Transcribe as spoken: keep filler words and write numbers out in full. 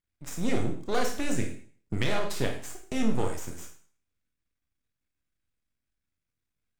Makes you less busy. Mail checks, invoices.